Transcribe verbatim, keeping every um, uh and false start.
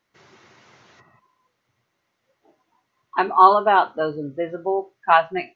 I'm all about those invisible cosmic